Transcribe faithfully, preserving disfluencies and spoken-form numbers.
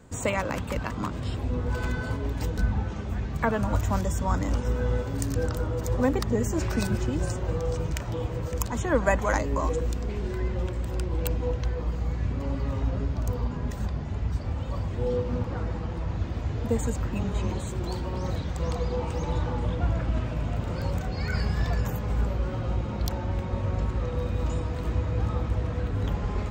say I like it that much. I don't know which one this one is. Maybe this is cream cheese. I should have read what I got. This is cream cheese.